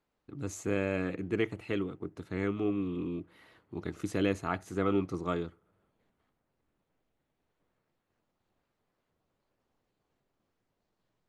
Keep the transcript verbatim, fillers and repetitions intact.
بس آه، الدنيا كانت حلوة، كنت فاهمهم و... وكان في سلاسة عكس زمان وانت صغير.